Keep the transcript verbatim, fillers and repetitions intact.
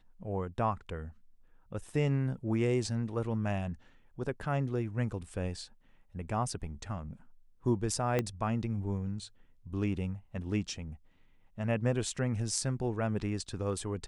or doctor, a thin, weazened little man with a kindly wrinkled face and a gossiping tongue, who, besides binding wounds, bleeding, and leeching, and administering his simple remedies to those who were